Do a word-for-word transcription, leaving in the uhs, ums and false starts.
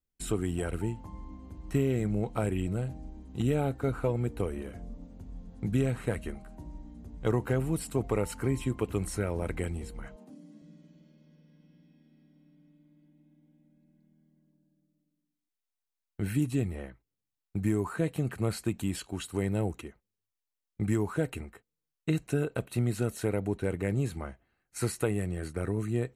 Совиярви, Теему Арина, Яака Халмитоя. Биохакинг. Руководство по раскрытию потенциала организма. Введение. Биохакинг на стыке искусства и науки. Биохакинг – это оптимизация работы организма, состояния здоровья